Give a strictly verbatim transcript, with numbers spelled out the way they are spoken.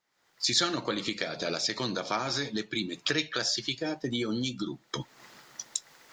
Si sono qualificate alla seconda fase le prime tre classificate di ogni gruppo.